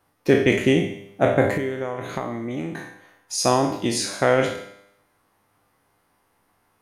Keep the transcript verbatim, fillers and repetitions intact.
Typically, a peculiar humming sound is heard